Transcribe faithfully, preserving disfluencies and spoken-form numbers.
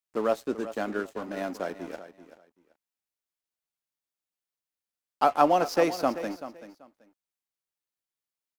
The rest of the genders were man's idea. I, I want to say something.